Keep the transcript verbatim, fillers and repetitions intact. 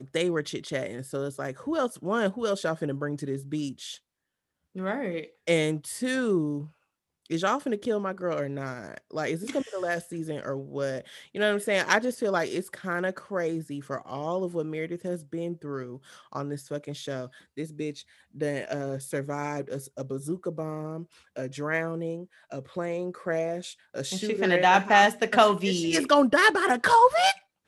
they were chit-chatting. So it's like, who else? One, who else y'all finna bring to this beach? Right. And two, is y'all finna kill my girl or not? Like, is this gonna be the last season or what? You know what I'm saying? I just feel like it's kind of crazy for all of what Meredith has been through on this fucking show. This bitch that uh, survived a, a bazooka bomb, a drowning, a plane crash, a shooting. She's gonna die past the COVID. She is gonna die by the COVID?